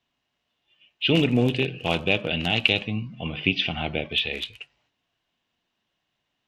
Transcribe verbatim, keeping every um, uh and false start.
Sûnder moeite leit beppe in nijketting om 'e fyts fan har beppe Cesar.